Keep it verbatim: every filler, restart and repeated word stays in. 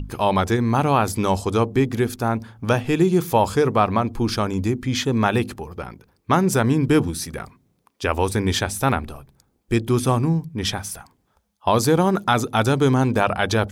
که آمده مرا از ناخدا بگرفتند و هله فاخر بر من پوشانیده پیش ملک بردند. من زمین ببوسیدم. جواز نشستنم داد. به دو زانو نشستم. حاضران از ادب من در عجب